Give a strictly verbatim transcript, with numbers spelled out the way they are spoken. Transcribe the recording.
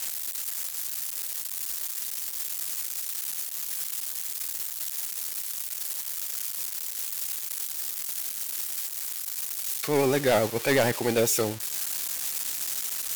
Pô, legal, vou pegar a recomendação.